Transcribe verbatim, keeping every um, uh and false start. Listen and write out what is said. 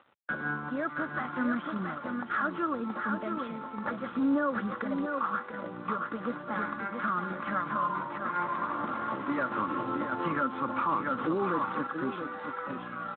Dear Professor Machine, how's your latest invention? I just know he's gonna be awesome. Your biggest fan, Tommy Turtle. The atom, he has surpassed all expectations.